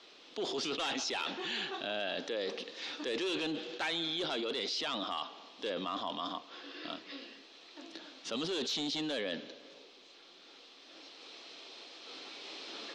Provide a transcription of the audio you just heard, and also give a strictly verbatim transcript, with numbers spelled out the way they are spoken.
不胡思乱想，呃，对，对，这个跟单一哈有点像哈，对，蛮好蛮好，啊，什么是清心的人？